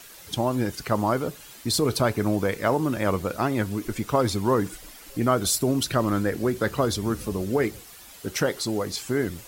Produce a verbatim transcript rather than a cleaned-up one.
time you have to come over, you're sort of taking all that element out of it, aren't you? If you close the roof, you know the storm's coming in that week, they close the roof for the week, the track's always firm.